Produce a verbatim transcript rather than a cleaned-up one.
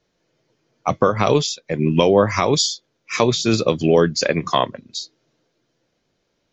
Upper House and Lower House, Houses of Lords and Commons.